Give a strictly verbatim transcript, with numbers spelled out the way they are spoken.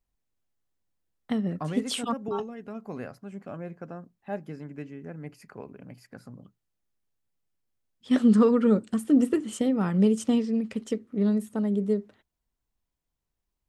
Evet, hiç şu Amerika'da bu an olay daha kolay aslında. Çünkü Amerika'dan herkesin gideceği yer Meksika oluyor. Meksika sınırı. ya doğru. Aslında bizde de şey var. Meriç Nehri'ni kaçıp Yunanistan'a gidip